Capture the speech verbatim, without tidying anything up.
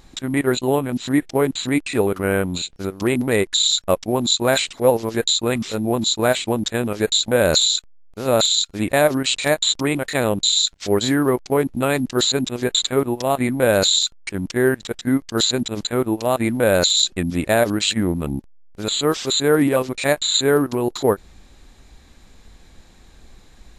two meters long and three point three kilograms. The brain makes up one slash twelve of its length and one slash one ten of its mass. Thus, the average cat's brain accounts for zero point nine percent of its total body mass, compared to two percent of total body mass in the average human. The surface area of a cat's cerebral cortex